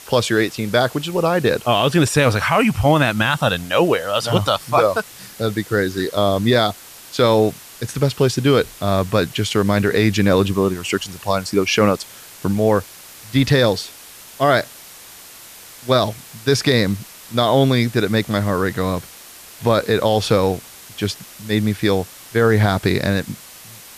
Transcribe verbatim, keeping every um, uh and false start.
plus your eighteen back, which is what I did. Oh, I was going to say, I was like, how are you pulling that math out of nowhere? I was like, no, what the fuck? No, that'd be crazy. Um, yeah. So it's the best place to do it. Uh, but just a reminder, age and eligibility restrictions apply, and see those show notes for more details. All right. Well, this game, not only did it make my heart rate go up, but it also just made me feel very happy, and it